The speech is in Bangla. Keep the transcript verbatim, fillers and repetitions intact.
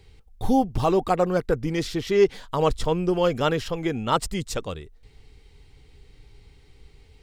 খুব ভালো কাটানো একটা দিনের শেষে আমার ছন্দময় গানের সঙ্গে নাচতে ইচ্ছা করে।